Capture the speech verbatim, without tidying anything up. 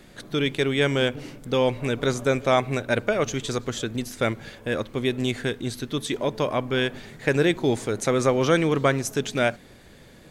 który kierujemy do prezydenta R P, oczywiście za pośrednictwem odpowiednich instytucji, o to, aby Henryków, całe założenie urbanistyczne